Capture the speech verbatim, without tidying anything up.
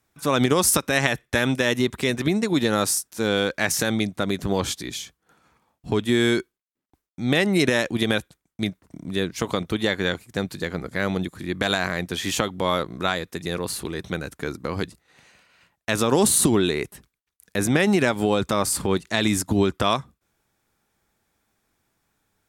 valami rosszat tehettem, de egyébként mindig ugyanazt eszem, mint amit most is. Hogy ő mennyire, ugye, mert mint ugye sokan tudják, de akik nem tudják, annak elmondjuk, hogy belehányt a sisakba, rájött egy ilyen rosszul lét menet közben, hogy ez a rosszul lét, ez mennyire volt az, hogy elizgulta,